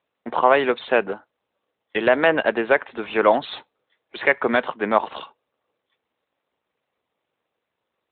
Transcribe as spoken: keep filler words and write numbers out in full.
Son travail l'obsède et l'amène à des actes de violence jusqu'à commettre des meurtres.